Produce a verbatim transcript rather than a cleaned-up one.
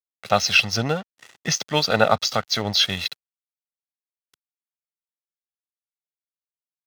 klassischen Sinne ist bloß eine Abstraktionsschicht.